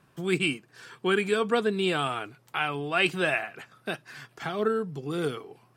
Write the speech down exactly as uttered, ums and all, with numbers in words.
Sweet. Way to go, Brother Neon. I like that. Powder blue.